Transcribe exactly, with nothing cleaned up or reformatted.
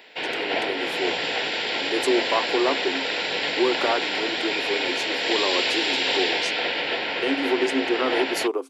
twenty twenty-four. Let's all buckle up and work hard in twenty twenty-four and achieve all our dreams and goals. Thank you for listening to another episode of